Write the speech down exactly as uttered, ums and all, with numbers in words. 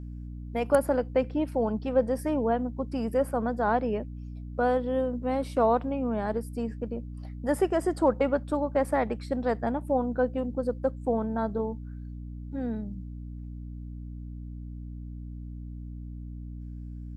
मेरे को ऐसा लगता है कि फोन की वजह से ही हुआ है। मेरे को चीजें समझ आ रही है, पर मैं श्योर नहीं हूँ यार इस चीज के लिए। जैसे कैसे छोटे बच्चों को कैसा एडिक्शन रहता है ना फोन का, कि उनको जब तक फोन ना दो। हम्म।